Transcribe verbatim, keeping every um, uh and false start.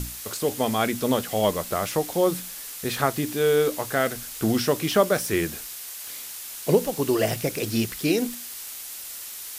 Szokva már itt a nagy hallgatásokhoz, és hát itt ö, akár túl sok is a beszéd. A lopakodó lelkek egyébként